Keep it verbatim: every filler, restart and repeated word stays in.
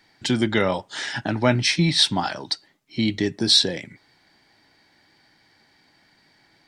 to the girl, and when she smiled, he did the same.